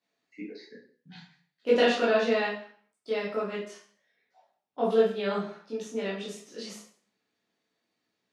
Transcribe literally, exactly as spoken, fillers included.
Přínosy. Je teda škoda, že tě covid ovlivnil tím směrem, že, že